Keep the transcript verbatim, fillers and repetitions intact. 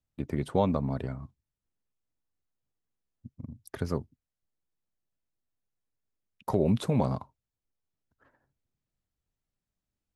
되게 좋아한단 말이야. 음, 그래서 겁 엄청 많아.